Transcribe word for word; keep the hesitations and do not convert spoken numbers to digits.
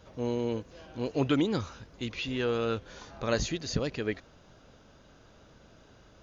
on, on, on domine. Et puis euh, par la suite, c'est vrai qu'avec